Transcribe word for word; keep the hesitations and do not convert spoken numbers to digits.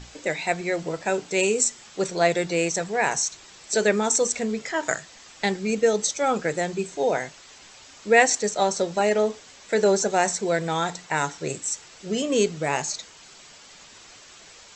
their heavier workout days with lighter days of rest, so their muscles can recover and rebuild stronger than before. Rest is also vital for those of us who are not athletes. We need rest